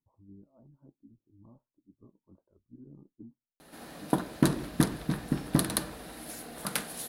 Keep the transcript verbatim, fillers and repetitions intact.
Brauchen wir einheitliche Maßstäbe und stabile Instrumente.